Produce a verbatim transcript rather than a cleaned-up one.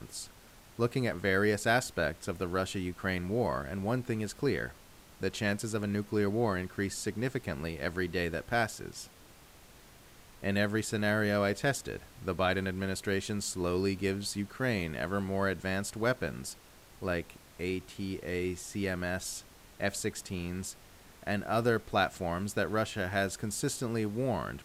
looking at various aspects of the Russia-Ukraine war, and one thing is clear. The chances of a nuclear war increase significantly every day that passes. In every scenario I tested, the Biden administration slowly gives Ukraine ever more advanced weapons, like A T A C M S, F sixteens, and other platforms that Russia has consistently warned